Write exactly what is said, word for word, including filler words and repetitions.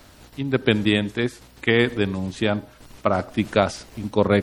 independientes que denuncian prácticas incorrectas.